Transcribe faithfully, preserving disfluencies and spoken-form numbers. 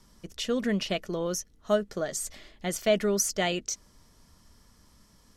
with children check laws hopeless as federal, state